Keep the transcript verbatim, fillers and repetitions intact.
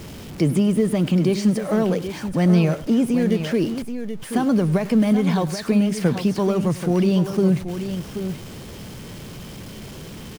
diseases and conditions early when they are easier to treat. Some of the recommended health screenings for people over forty include